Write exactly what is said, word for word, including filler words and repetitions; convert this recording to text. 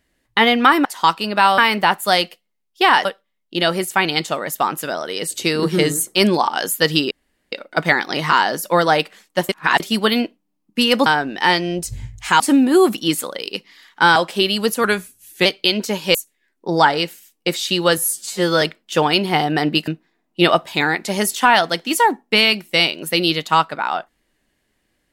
And in my mind, talking about mine, that's like, yeah, you know, his financial responsibilities to mm-hmm. his in-laws that he apparently has, or like the fact that he wouldn't be able to, um, and how to move easily. Uh, Katie would sort of fit into his life if she was to like join him and become, you know, a parent to his child. Like, these are big things they need to talk about.